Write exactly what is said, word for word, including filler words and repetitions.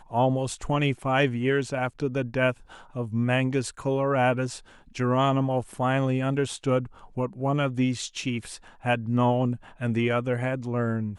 Almost twenty-five years after the death of Mangus Coloradus, Geronimo finally understood what one of these chiefs had known and the other had learned.